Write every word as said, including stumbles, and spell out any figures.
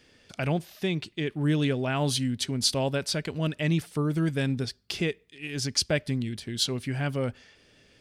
I don't think it really allows you to install that second one any further than the kit is expecting you to. So if you have a